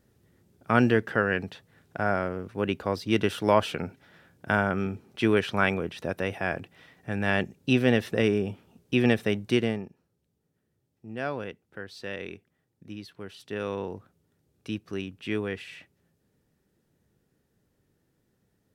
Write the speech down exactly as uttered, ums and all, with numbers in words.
undercurrent of what he calls Yiddish Lashon, um, Jewish language that they had, and that even if they even if they didn't know it per se, these were still deeply Jewish